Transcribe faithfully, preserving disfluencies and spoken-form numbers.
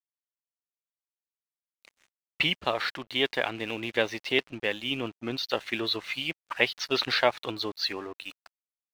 Pieper studierte an den Universitäten Berlin und Münster Philosophie, Rechtswissenschaft und Soziologie.